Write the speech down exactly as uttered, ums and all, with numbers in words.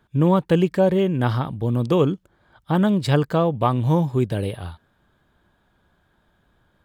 ᱱᱚᱣᱟ ᱛᱟᱹᱞᱤᱠᱟ ᱨᱮ ᱱᱟᱦᱟᱜ ᱵᱚᱱᱚᱫᱚᱞ ᱟᱱᱟᱜ ᱡᱷᱟᱞᱠᱟᱣ ᱵᱟᱝᱦᱚᱸ ᱦᱩᱭ ᱫᱟᱲᱮᱭᱟᱜᱼᱟ ᱾